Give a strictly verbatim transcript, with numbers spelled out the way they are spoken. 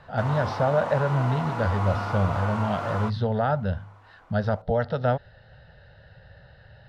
A minha sala era no meio da redação, era, uma, era isolada, mas a porta dava